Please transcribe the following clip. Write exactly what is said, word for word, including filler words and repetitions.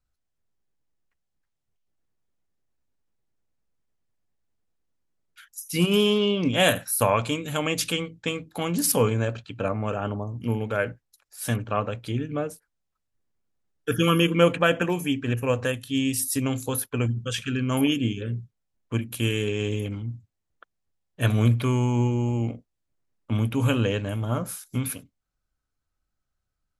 Sim, é, só quem realmente quem tem condições, né? Porque para morar numa, num lugar central daquele, mas eu tenho um amigo meu que vai pelo V I P. Ele falou até que se não fosse pelo V I P, acho que ele não iria, porque é muito muito relé, né? Mas, enfim.